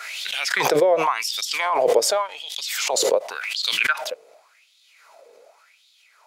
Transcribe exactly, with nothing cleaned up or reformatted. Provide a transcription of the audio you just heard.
Det här ska inte vara en mansfestival, hoppas jag. Jag hoppas förstås på att det ska bli bättre.